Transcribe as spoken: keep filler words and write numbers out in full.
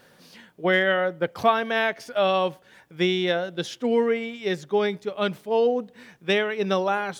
where the climax of the uh, the story is going to unfold there in the last